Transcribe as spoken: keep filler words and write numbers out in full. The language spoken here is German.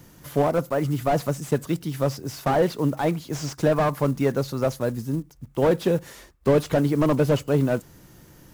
fordert, weil ich nicht weiß, was ist jetzt richtig, was ist falsch, und eigentlich ist es clever von dir, dass du sagst, weil wir sind Deutsche, Deutsch kann ich immer noch besser sprechen als